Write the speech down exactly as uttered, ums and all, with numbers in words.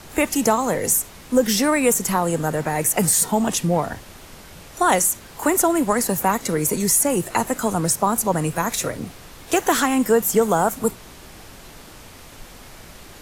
fifty dollars, luxurious Italian leather bags, and so much more. Plus, Quince only works with factories that use safe, ethical, and responsible manufacturing. Get the high-end goods you'll love with